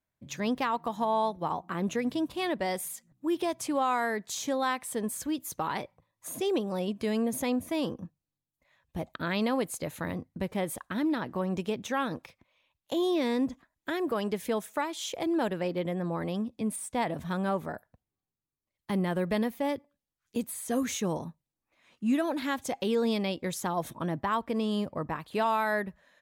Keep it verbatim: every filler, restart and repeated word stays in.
drink alcohol while I'm drinking cannabis, we get to our chillax and sweet spot, seemingly doing the same thing. But I know it's different because I'm not going to get drunk, and I'm going to feel fresh and motivated in the morning instead of hungover. Another benefit, it's social. You don't have to alienate yourself on a balcony or backyard,